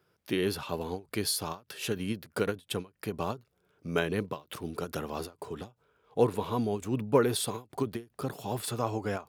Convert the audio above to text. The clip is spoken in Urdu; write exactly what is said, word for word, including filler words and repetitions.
تیز ہواؤں کے ساتھ شدید گرج چمک کے بعد میں نے باتھ روم کا دروازہ کھولا اور وہاں موجود بڑے سانپ کو دیکھ کر خوفزدہ ہو گیا۔